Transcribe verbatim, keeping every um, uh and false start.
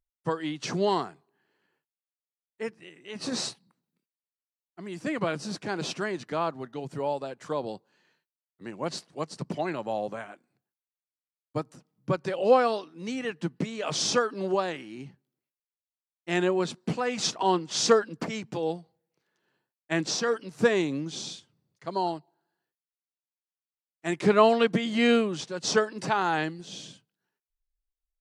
for each one. It, it it's just, I mean, you think about it, it's just kind of strange God would go through all that trouble. I mean, what's what's the point of all that? But but the oil needed to be a certain way, and it was placed on certain people and certain things. Come on. And could only be used at certain times.